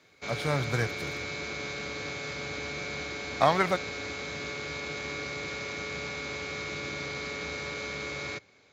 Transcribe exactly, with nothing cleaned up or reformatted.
același drepturi. Am dreptate.